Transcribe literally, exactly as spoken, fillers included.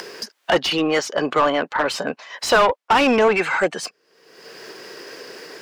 a genius and brilliant person. So I know you've heard this